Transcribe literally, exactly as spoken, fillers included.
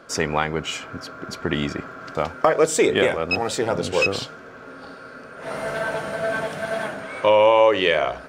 Same language. It's, it's pretty easy. So. All right, let's see it. Yeah, yeah. I want to see how this works. Sure. Oh, yeah.